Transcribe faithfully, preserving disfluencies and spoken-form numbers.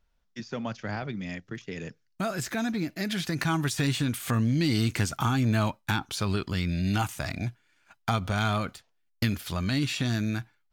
you so much for having me. I appreciate it. Well, it's going to be an interesting conversation for me because I know absolutely nothing about inflammation,